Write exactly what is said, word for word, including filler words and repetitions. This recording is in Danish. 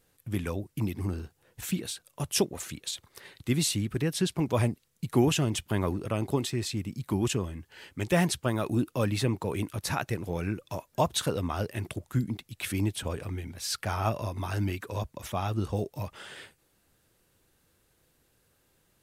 ved lov i nitten firs og toogfirs. Det vil sige, på det her tidspunkt, hvor han i gåseøjne springer ud, og der er en grund til at sige det i gåseøjne, men da han springer ud og ligesom går ind og tager den rolle og optræder meget androgynt i kvindetøj og med mascara og meget make-up og farvet hår og